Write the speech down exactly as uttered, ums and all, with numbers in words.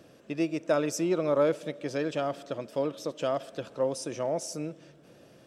Die Digitalisierung eröffnet gesellschaftlich und volkswirtschaftlich große Chancen.